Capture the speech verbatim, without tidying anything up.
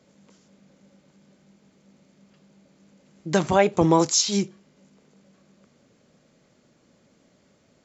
давай помолчи